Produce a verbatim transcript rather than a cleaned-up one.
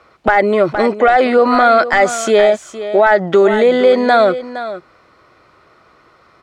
Banyo nkura yoma asie wa dolele na